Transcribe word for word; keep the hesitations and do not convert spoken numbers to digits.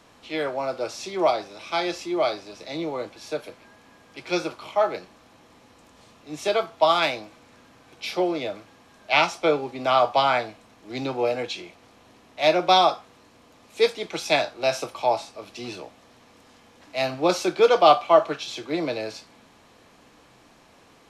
here one of the sea rises, highest sea rises anywhere in Pacific, because of carbon. Instead of buying petroleum, Aspen will be now buying renewable energy at about fifty percent less of cost of diesel. And what's so good about power purchase agreement is